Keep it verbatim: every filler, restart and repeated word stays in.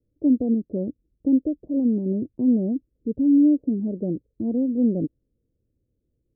कम्पानिखौ कन्टेक्ट खालामनानै आङो बिथांनियाव सोंहरगोन आरो बुंगोन।